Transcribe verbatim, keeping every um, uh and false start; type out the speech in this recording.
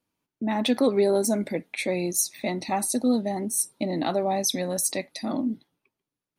Magical realism portrays fantastical events in an otherwise realistic tone.